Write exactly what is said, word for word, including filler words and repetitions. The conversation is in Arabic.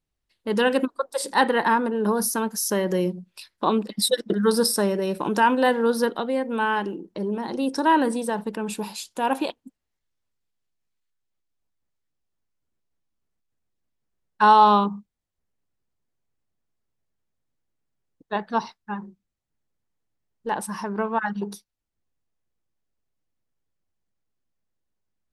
لدرجة ما كنتش قادرة أعمل اللي هو السمك الصيادية. فقمت سوري، الرز الصيادية، فقمت عاملة الرز الأبيض مع المقلي، طلع لذيذ على فكرة، مش وحش. تعرفي؟ اه، ده تحفة. لا صح، برافو عليكي.